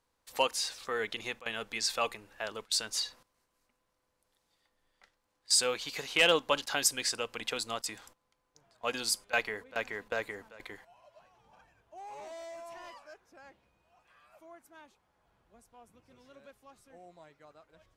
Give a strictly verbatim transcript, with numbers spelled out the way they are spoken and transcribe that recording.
fucked for getting hit by another Beast Falcon at low percent. So he could, he had a bunch of times to mix it up, but he chose not to. All he did was back air, back air, back air, back air. Oh, attack, attack. Forward smash. Westball's looking a little bit flustered. Oh my god, that, that